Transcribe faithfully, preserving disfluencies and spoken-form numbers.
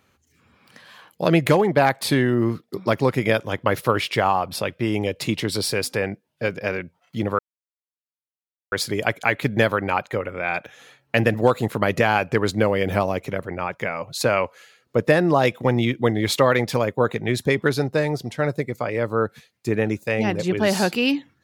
Well, I mean, going back to like looking at like my first jobs, like being a teacher's assistant at, at a university, I, I could never not go to that. And then working for my dad, there was no way in hell I could ever not go. So, but then like when you when you're starting to like work at newspapers and things, I'm trying to think if I ever did anything. Yeah, did that you was, play hooky?